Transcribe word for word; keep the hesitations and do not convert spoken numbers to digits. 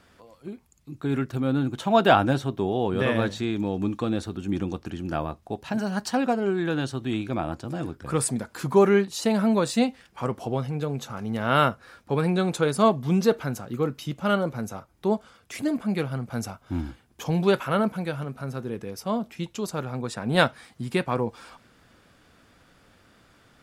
그 이를테면은 그 청와대 안에서도 여러 네. 가지 뭐 문건에서도 좀 이런 것들이 좀 나왔고 판사 사찰 관련해서도 얘기가 많았잖아요, 그때. 그렇습니다. 그거를 시행한 것이 바로 법원 행정처 아니냐. 법원 행정처에서 문제 판사, 이거를 비판하는 판사, 또 튀는 판결을 하는 판사. 음. 정부에 반하는 판결을 하는 판사들에 대해서 뒷조사를 한 것이 아니냐. 이게 바로